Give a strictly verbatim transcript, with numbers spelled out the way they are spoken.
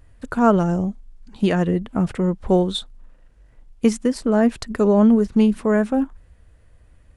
Carlyle, he added after a pause, is this life to go on with me forever?